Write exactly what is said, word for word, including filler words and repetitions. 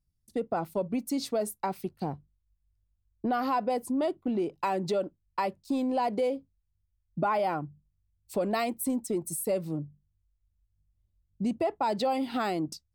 newspaper for British West Africa. Na Herbert Macaulay and John Akinlade buy am for nineteen twenty-seven. The paper join hand